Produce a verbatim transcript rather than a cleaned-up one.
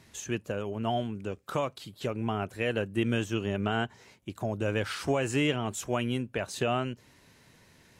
suite au nombre de cas qui, qui augmenterait là, démesurément et qu'on devait choisir entre soigner une personne